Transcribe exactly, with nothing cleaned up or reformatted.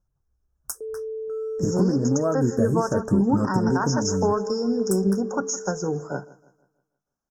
Selig befürwortet nun ein rasches Vorgehen gegen die Putschversuche.